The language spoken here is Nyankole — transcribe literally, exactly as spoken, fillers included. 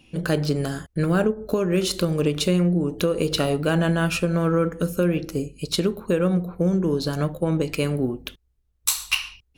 Kagina niwe arikukorera ekitongore ky'enguuto ekya Uganda National Road Authority ekirikuhwera omu kuhunduuza n'okwombeka enguuto.